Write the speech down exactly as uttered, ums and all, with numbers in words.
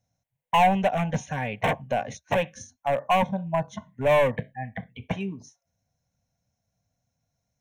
On the underside, the streaks are often much blurred and diffuse.